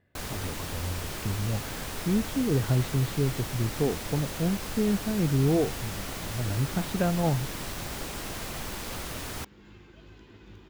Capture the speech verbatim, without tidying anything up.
ということなんですけれども、YouTube で配信しようとすると、この音声ファイルを何かしらの